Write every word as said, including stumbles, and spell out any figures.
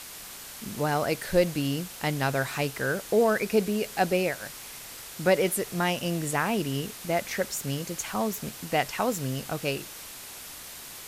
Well, it could be another hiker, or it could be a bear. But it's my anxiety that trips me, to tells me that tells me, okay,